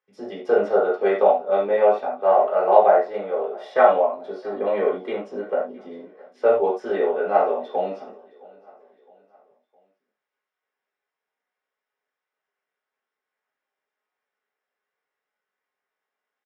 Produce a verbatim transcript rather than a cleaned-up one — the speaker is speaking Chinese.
自己政策的推动，而没有想到呃老百姓有向往就是拥有一定资本以及生活自由的那种憧憬。